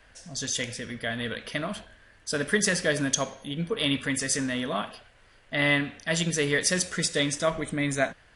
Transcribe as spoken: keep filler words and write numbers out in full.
Let's just check and see if we can go in there, but it cannot. So the princess goes in the top. You can put any princess in there you like. And as you can see here, it says pristine stock, which means that